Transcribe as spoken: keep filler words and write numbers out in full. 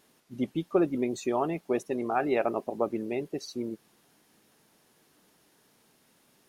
Di piccole dimensioni, questi animali erano probabilmente simili